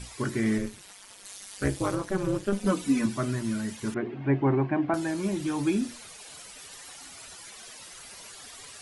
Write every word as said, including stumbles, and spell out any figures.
porque recuerdo que muchos los vi en pandemia, de hecho. Re- recuerdo que en pandemia yo vi